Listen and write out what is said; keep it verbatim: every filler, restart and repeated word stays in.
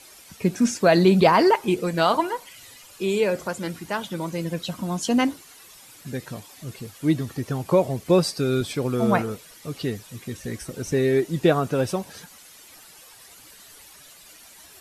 que tout soit légal et aux normes. Et euh, trois semaines plus tard, je demandais une rupture conventionnelle. D'accord, ok. Oui, donc tu étais encore en poste euh, sur le... Ouais. le... Ok, ok, c'est, extra... c'est hyper intéressant.